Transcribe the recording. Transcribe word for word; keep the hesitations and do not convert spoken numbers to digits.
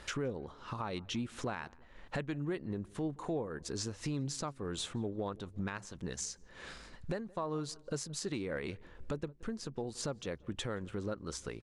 Shrill, high G-flat had been written in full chords as the theme suffers from a want of massiveness. Then follows a subsidiary, but the principal subject returns relentlessly.